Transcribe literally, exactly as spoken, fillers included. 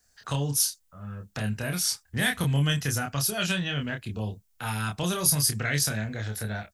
Colts uh, Panthers v nejakom momente zápasu, ja že neviem, aký bol. A pozrel som si Brycea Younga, že teda